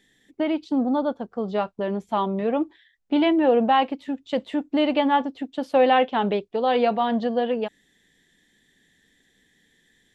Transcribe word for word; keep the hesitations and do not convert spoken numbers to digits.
için buna da takılacaklarını sanmıyorum. Bilemiyorum. Belki Türkçe, Türkleri genelde Türkçe söylerken bekliyorlar. Yabancıları